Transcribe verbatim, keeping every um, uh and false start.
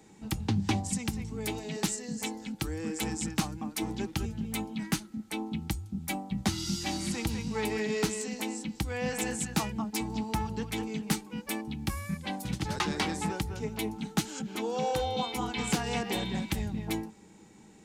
Sing praises, praises unto the King. Sing praises, praises unto the King. Jah is the King, no one is higher than Him.